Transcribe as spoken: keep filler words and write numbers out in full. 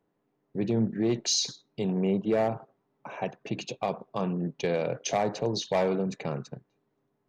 Within weeks in media had picked up on the title's violent content.